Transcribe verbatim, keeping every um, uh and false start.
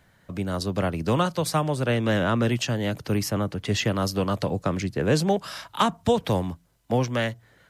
aby nás zobrali do NATO. Samozrejme, Američania, ktorí sa na to tešia, nás do NATO okamžite vezmú a potom môžeme